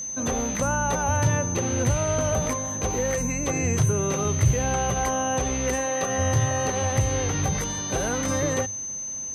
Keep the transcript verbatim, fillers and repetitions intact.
मुबारक हो, यही तो प्यार है।